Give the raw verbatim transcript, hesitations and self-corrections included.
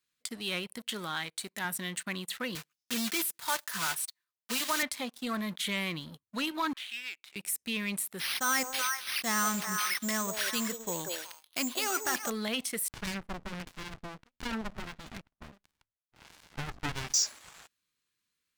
to the eighth of July, two thousand twenty-three. In this podcast, we want to take you on a journey. We want you to experience the sight, sound, and smell of Singapore and hear about the latest trends.